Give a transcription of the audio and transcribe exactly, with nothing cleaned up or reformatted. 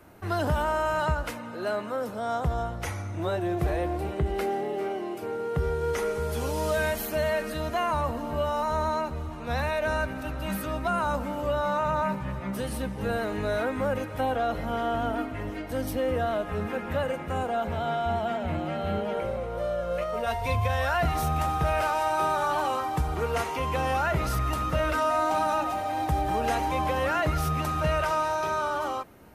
लम्हा लम्हा मर बैठे तू ऐसे जुदा हुआ, मैं रात की सुबह हुआ, तुझ पे मैं मरता रहा, तुझे याद में करता रहा। रुला के गया इश्क तेरा, रुला के गया इश्क तेरा, रुला के गया इश्क